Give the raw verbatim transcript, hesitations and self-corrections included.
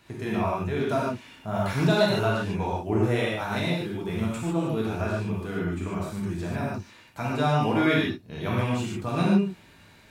그때 나왔는데 일단 아, 당장에 달라지는 거 올해 안에 그리고 내년 초 정도에 달라지는 것들 위주로 말씀드리자면 당장 월요일 영영 시부터는